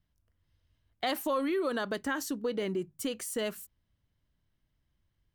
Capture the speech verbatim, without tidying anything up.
Efo riro na better soup wey dem dey take serve